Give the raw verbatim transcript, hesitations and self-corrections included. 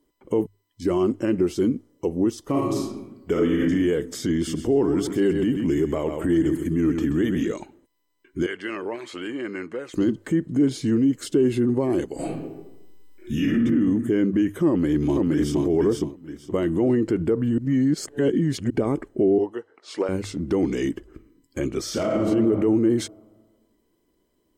of John Anderson of Wisconsin. W G X C supporters care deeply about Creative Community Radio. Their generosity and investment keep this unique station viable. You too can become a monthly supporter by going to w b s k east dot org slash donate and establishing a donation